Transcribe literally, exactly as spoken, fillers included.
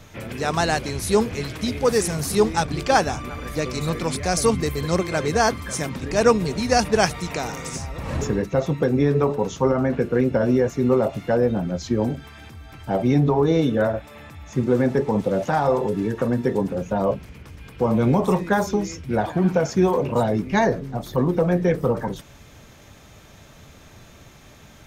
Llama la atención el tipo de sanción aplicada, ya que en otros casos de menor gravedad se aplicaron medidas drásticas. Se le está suspendiendo por solamente treinta días siendo la fiscal de la Nación, habiendo ella simplemente contratado o directamente contratado, cuando en otros casos la Junta ha sido radical, absolutamente desproporcionada.